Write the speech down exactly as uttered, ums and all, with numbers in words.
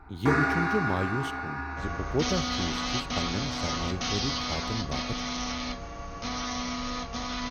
یہ وُچھُن چُھ مایوس کُن زِ بہٕ کوتاہ فیس چھُس پننٮ۪ن سرمایہ کٲری کھاتن باپت